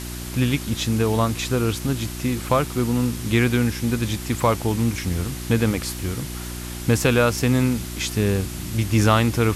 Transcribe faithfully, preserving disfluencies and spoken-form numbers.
emeklilik içinde olan kişiler arasında ciddi fark ve bunun geri dönüşünde de ciddi fark olduğunu düşünüyorum. Ne demek istiyorum? Mesela senin işte bir design tarafı